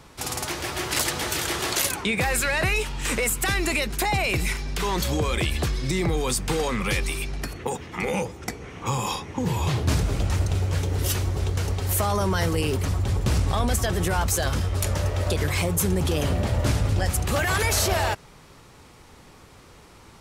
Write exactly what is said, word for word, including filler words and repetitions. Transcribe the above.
You guys ready? It's time to get paid! Don't worry, Dimo was born ready. Oh, more. Oh, oh. Follow my lead. Almost at the drop zone. Get your heads in the game. Let's put on a show!